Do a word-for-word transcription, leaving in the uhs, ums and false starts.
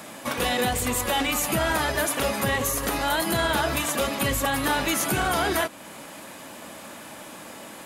Πέρασεις, κάνεις καταστροφές, ανάβεις φωτιές, ανάβεις κι όλα.